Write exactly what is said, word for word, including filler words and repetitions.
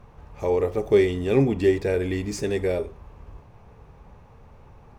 hawrata koye ñalngu jeytare leydi Sénégal